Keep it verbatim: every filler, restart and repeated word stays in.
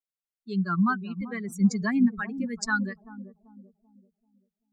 எங்க அம்மா வீட்டு வேலை செஞ்சுதான் என்ன படிக்க வச்சாங்க.